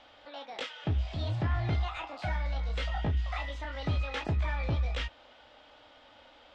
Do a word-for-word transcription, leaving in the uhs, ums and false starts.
Nigga, he a strong nigga, I control niggas. I be so religious.